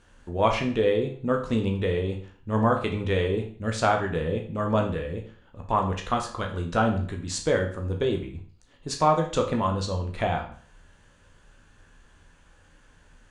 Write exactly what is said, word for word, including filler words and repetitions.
washing day, nor cleaning day, nor marketing day, nor Saturday, nor Monday, upon which consequently Diamond could be spared from the baby. His father took him on his own cab.